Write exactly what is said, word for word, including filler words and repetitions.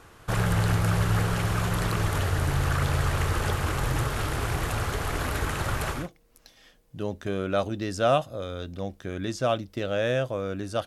Donc euh, la rue des Arts, euh, donc euh, les arts littéraires, euh, les arts